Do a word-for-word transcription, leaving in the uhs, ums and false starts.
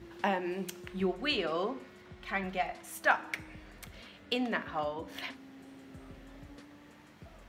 um, your wheel can get stuck in that hole.